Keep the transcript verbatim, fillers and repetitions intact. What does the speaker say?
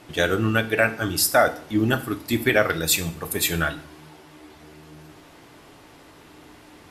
desarrollaron una gran amistad y una fructífera relación profesional.